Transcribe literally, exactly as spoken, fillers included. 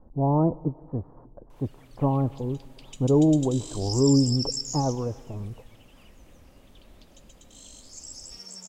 Why it's the subscribers that always ruined everything.